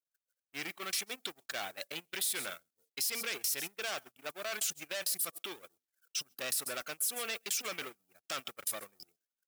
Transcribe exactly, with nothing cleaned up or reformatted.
Il riconoscimento vocale è impressionante e sembra essere in grado di lavorare su diversi fattori, sul testo della canzone e sulla melodia, tanto per fare un esempio.